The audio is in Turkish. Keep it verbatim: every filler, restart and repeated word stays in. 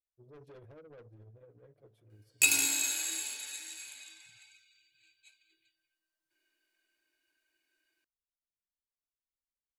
Burada cevher var diyor. Ne, ne kaçırıyorsun?